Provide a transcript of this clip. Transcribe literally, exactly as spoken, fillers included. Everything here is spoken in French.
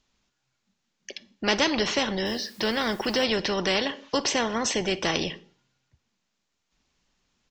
Madame de Ferneuse donna un coup d'œil autour d'elle, observant ces détails.